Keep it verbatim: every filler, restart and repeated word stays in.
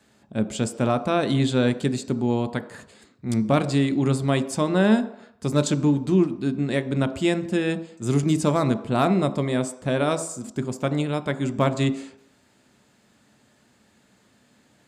przez te lata i że kiedyś to było tak bardziej urozmaicone, to znaczy był du- jakby napięty, zróżnicowany plan, natomiast teraz w tych ostatnich latach już bardziej